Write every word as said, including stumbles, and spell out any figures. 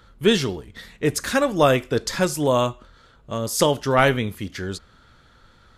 visually. It's kind of like the Tesla uh, self-driving features.